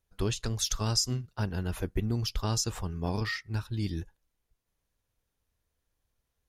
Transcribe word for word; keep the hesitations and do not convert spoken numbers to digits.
Durchgangsstraßen an einer Verbindungsstraße von Morges nach Lille.